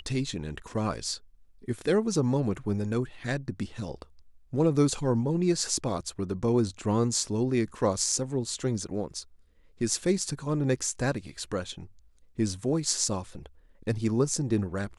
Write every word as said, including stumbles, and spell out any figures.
expectation and cries. If there was a moment when the note had to be held, one of those harmonious spots where the bow is drawn slowly across several strings at once, his face took on an ecstatic expression, his voice softened, and he listened in rapt